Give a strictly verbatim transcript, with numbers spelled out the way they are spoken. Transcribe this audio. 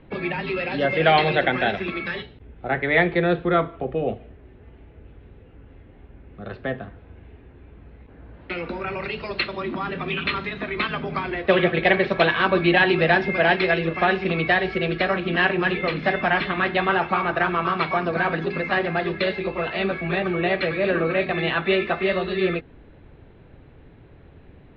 Y así la vamos a cantar. Para que vean que no es pura popó. Me respeta. Te voy a explicar, empezó con la A, voy viral, liberal, superar, llegar y triunfal, sin imitar y sin imitar, original, rimar, improvisar, parar, jamás llama la fama, drama, mama, cuando graba el superstar, vaya usted, sigo con la M, fumé, me le pegué, lo logré, caminé a pie y capié, donde yo me...